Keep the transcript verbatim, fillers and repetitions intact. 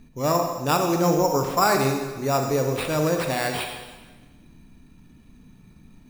Well, now that we know what we're fighting, we ought to be able to sell its hash.